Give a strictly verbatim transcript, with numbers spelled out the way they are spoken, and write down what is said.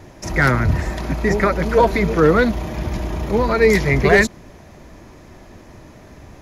It's going. He's got the coffee brewing. What are these in, Glenn?